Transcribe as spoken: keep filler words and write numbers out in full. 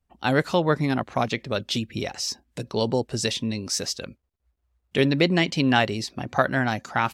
I recall working on a project about G P S, the Global Positioning System. During the mid nineteen nineties, my partner and I crafted